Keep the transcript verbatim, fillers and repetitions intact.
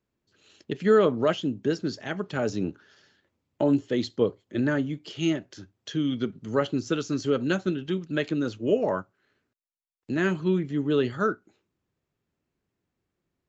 If you're a Russian business advertising on Facebook, and now you can't to the Russian citizens who have nothing to do with making this war, now who have you really hurt?